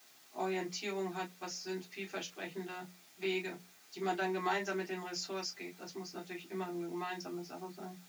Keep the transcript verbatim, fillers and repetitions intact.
Orientierung hat, was sind vielversprechende Wege, die man dann gemeinsam mit den Ressorts geht. Das muss natürlich immer eine gemeinsame Sache sein.